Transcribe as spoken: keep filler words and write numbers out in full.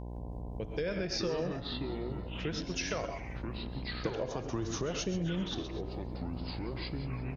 But there they saw a crystal shop that offered refreshing music.